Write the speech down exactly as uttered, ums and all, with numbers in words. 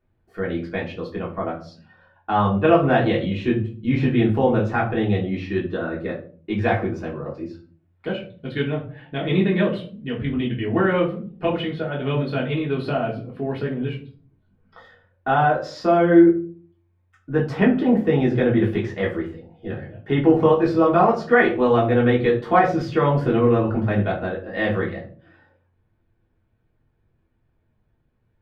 for any expansion or spin-off products. Um, but other than that, yeah, you should you should be informed that's happening, and you should uh, get exactly the same royalties. Gotcha. That's good to know. Now, anything else you know people need to be aware of? Publishing side, development side, any of those sides for second editions? Uh, so the tempting thing is going to be to fix everything. You know, people thought this was unbalanced. Great. Well, I'm going to make it twice as strong, so no one will ever complain about that ever again.